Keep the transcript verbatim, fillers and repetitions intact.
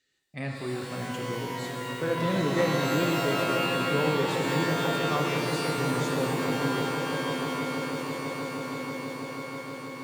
and for your financial goals. But at the end of the day, you really the, the goal is for you to have confidence in your study.